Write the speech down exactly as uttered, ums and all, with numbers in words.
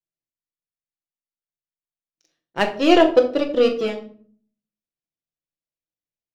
Афера под прикрытием.